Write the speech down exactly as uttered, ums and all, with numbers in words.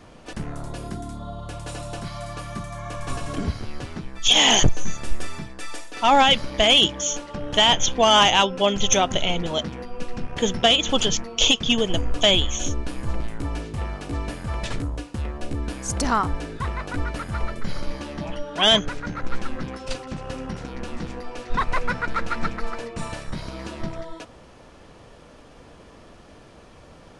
Yes! Alright, Bates. That's why I wanted to drop the amulet. Because Bates will just kick you in the face. Stop. Run.